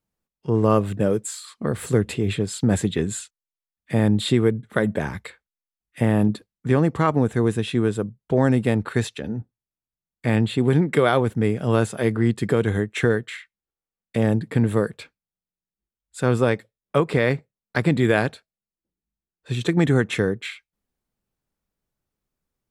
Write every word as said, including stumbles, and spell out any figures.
love notes or flirtatious messages. And she would write back. And the only problem with her was that she was a born-again Christian. And she wouldn't go out with me unless I agreed to go to her church and convert. So I was like, okay, I can do that. So she took me to her church.